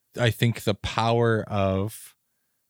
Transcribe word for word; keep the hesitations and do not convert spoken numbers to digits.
I think the power of